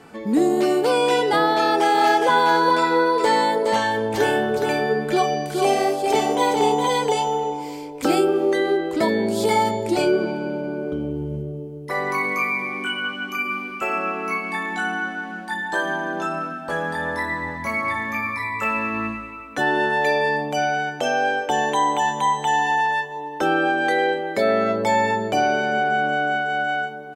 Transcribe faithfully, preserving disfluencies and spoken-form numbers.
Nu in alle landen een klink-klink-klokje, klingelingeling. Klink, klokje, klink.